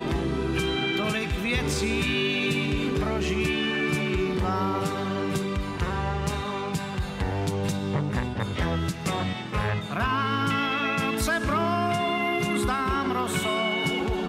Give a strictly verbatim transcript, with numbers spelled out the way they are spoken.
Tolik věcí prožívám. Rád se brouzdám rosou